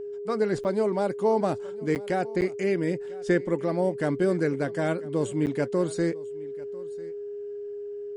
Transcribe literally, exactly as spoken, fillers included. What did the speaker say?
donde el español Marc Coma de K T M se proclamó campeón del Dakar dos mil catorce.